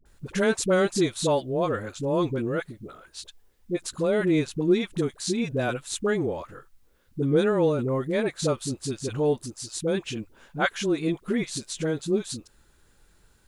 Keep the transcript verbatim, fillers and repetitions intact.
The transparency of salt water has long been recognized. Its clarity is believed to exceed that of spring water. The mineral and organic substances it holds in suspension actually increase its translucence.